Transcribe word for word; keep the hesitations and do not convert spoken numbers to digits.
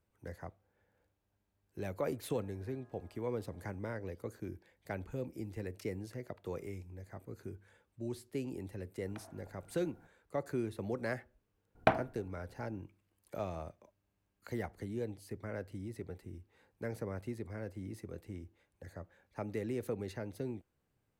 นะครับแล้วก็อีกส่วนหนึ่งซึ่งผมคิดว่ามันสำคัญมากเลยก็คือการเพิ่ม intelligence ให้กับตัวเองนะครับก็คือ boosting intelligence นะครับซึ่งก็คือสมมุตินะท่านตื่นมาท่านเอ่อขยับขยื่นสิบห้านาทียี่สิบนาทีนั่งสมาธิสิบห้านาทียี่สิบนาทีนะครับทำ daily affirmation ซึ่ง